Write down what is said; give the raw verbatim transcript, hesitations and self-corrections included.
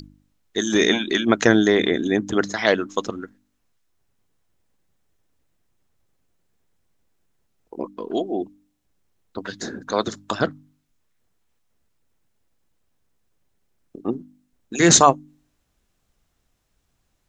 اللي إيه المكان اللي, اللي انت مرتاحه له الفتره اللي اوه. طب تقعد في القاهره؟ م? ليه صعب؟